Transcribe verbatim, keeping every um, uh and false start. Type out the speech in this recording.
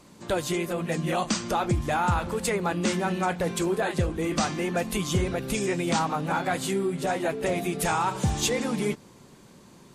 တော်ရေစုံနဲ့မျောသွားပြီလားခုချိန်မှာနေငါငါတကြိုးကြရုပ်လေးပါနေမထိရေမထိတဲ့နေရာမှာငါကယူရရတဲ့ဒီထားရှေးလူကြီး